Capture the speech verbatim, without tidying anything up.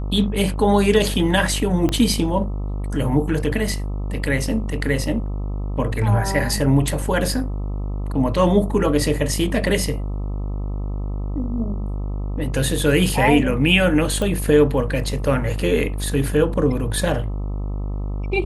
Y es como ir al gimnasio muchísimo, los músculos te crecen, te crecen, te crecen, porque los haces hacer Ah, mucha fuerza. Como todo músculo que se ejercita, crece. ujú. Entonces yo dije ahí, lo Ay, mío no soy feo por cachetón, es que soy feo por bruxar.